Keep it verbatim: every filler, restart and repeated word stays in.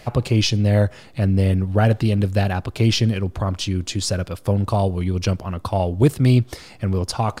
application there, and then right at the end of that application, it'll prompt you to set up a phone call where you'll jump on a call with me and we'll talk